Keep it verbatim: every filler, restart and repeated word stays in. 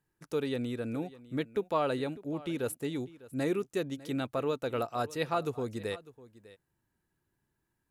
ತೊರೆಯ ನೀರನ್ನು ಮೆಟ್ಟುಪಾಳಯಂ ಊಟಿ ರಸ್ತೆಯು ನೈಋತ್ಯ ದಿಕ್ಕಿನ ಪರ್ವತಗಳ ಆಚೆ ಹಾದುಹೋಗಿದೆ.